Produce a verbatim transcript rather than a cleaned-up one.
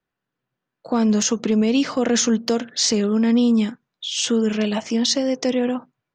Cuando su primer hijo resultó ser una niña, su relación se deterioró.